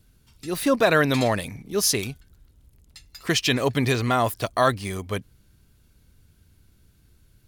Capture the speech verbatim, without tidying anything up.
You'll feel better in the morning. You'll see. Christian opened his mouth to argue, but